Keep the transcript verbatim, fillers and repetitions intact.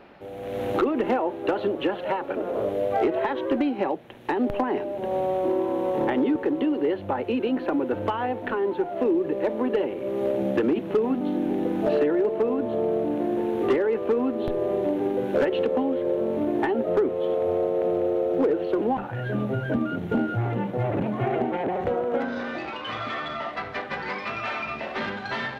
Good health doesn't just happen. It has to be helped and planned. And you can do this by eating some of the five kinds of food every day. The meat foods, cereal foods, dairy foods, vegetables, and fruits, with some wise.